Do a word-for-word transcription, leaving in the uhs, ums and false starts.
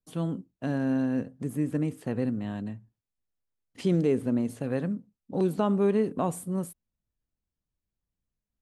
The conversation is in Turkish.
animasyon e, dizi izlemeyi severim yani. Film de izlemeyi severim. O yüzden böyle aslında